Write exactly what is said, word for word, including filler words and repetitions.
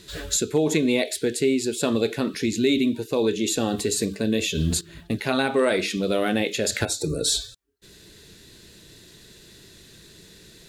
supporting the expertise of some of the country's leading pathology scientists and clinicians in collaboration with our N H S customers.